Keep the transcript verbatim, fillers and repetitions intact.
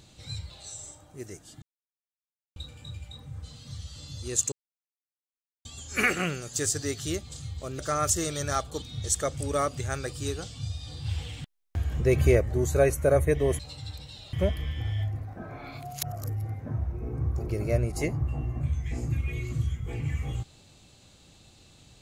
ये देखिए, ये स्टोन अच्छे से देखिए। और कहाँ से मैंने आपको इसका पूरा आप ध्यान रखिएगा। देखिए अब दूसरा इस तरफ है दोस्तों, गिर गया नीचे।